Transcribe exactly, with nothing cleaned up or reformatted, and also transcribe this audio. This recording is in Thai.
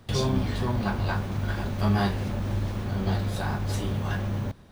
ช่วงช่วงหลังๆครับประมาณประมาณสามสี่วัน